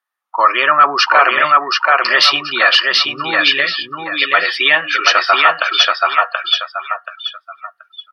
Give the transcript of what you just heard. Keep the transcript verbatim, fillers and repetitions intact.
Corrieron a buscarme, a buscarme tres indias, tres indias, núbiles, núbiles, que parecían sus azafatas, sus azafatas, sus azafatas.